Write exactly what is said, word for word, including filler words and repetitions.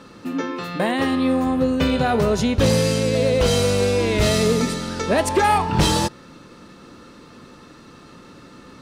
Man, you won't believe how well she bakes. Let's go!